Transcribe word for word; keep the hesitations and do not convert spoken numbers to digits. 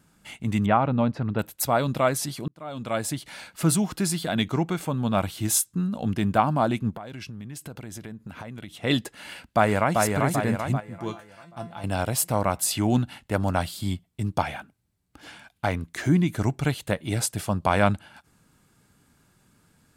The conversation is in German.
In den Jahren neunzehnhundertzweiunddreißig und dreiunddreißig versuchte sich eine Gruppe von Monarchisten um den damaligen bayerischen Ministerpräsidenten Heinrich Held bei Reichspräsident bei Hindenburg an einer Restauration der Monarchie in Bayern. Ein König Ruprecht der Erste von Bayern